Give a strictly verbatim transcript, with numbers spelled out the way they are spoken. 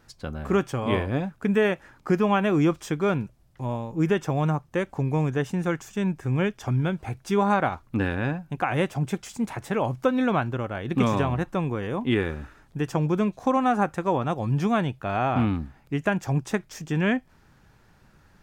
있었잖아요. 그렇죠. 예. 근데 그동안에 의협 측은 어, 의대 정원 확대, 공공의대 신설 추진 등을 전면 백지화하라. 네. 그러니까 아예 정책 추진 자체를 없던 일로 만들어라. 이렇게 어. 주장을 했던 거예요. 예. 근데 정부는 코로나 사태가 워낙 엄중하니까 음. 일단 정책 추진을